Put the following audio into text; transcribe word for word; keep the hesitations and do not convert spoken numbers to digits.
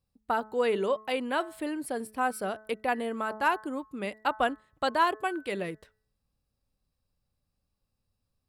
पाकोएलो एहि नव फिल्म संस्थासँ एकटा निर्माताक रूपमे अपन पदार्पण कयलथि।